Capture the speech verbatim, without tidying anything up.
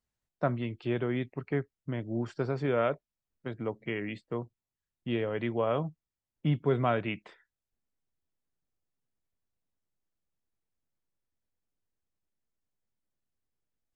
También quiero ir porque me gusta esa ciudad, pues lo que he visto y he averiguado. Y pues Madrid.